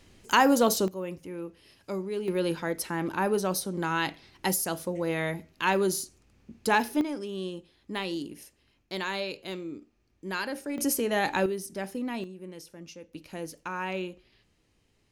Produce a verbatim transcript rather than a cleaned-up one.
I was also going through a really, really hard time. I was also not as self-aware. I was definitely naive. And I am not afraid to say that I was definitely naive in this friendship because I